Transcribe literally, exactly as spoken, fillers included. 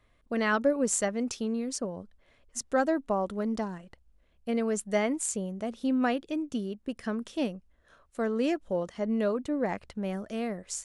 When Albert was seventeen years old, his brother Baldwin died, and it was then seen that he might indeed become king, for Leopold had no direct male heirs.